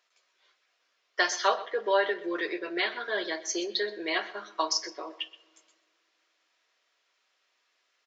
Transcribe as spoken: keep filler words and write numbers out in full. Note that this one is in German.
Das Hauptgebäude wurde über mehrere Jahrzehnte mehrfach ausgebaut.